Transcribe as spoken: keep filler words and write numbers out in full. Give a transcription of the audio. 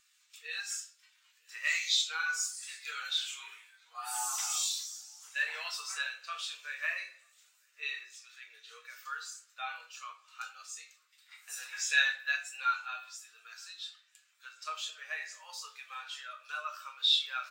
is Tehei Shnas Pidyon Shvui. Wow. Then he also said Tavshin Pehei is, he was making a joke at first, Donald Trump Hanasi. And then he said that's not obviously the message, because Tavshin Pehei is also Gematria Melech HaMashiach